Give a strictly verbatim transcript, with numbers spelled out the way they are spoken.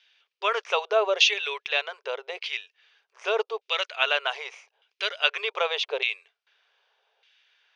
पण चौदा वर्षे लोटल्यानंतर देखील जर तू परत आला नाहीस तर अग्निप्रवेश करीन.